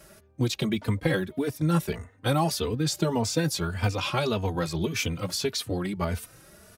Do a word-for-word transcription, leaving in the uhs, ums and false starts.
which can be compared with nothing. And also, this thermal sensor has a high-level resolution of six forty by